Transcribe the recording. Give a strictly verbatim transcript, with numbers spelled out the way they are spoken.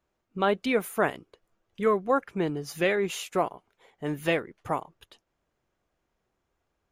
My dear friend, your workman is very strong and very prompt.